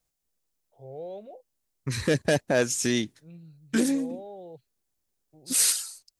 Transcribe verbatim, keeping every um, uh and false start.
¿Cómo? Sí. Mm, No. Uy.